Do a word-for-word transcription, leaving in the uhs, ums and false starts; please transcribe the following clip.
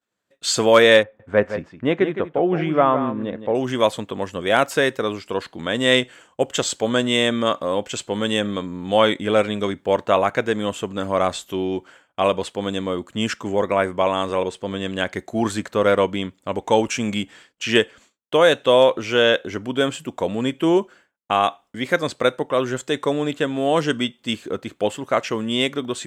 svoje veci. Niekedy to používam, nie, používal som to možno viacej, teraz už trošku menej. Občas spomeniem, občas spomeniem môj e-learningový portál Akadémia osobného rastu, alebo spomeniem moju knižku Work-Life Balance, alebo spomeniem nejaké kurzy, ktoré robím, alebo coachingy. Čiže to je to, že, že budujem si tú komunitu a vychádzam z predpokladu, že v tej komunite môže byť tých, tých poslucháčov niekto, kto si